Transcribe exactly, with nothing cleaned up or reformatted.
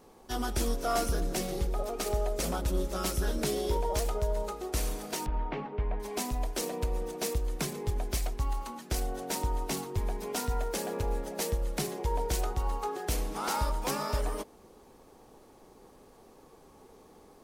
I'm a two thousand eight. I'm a two thousand eight.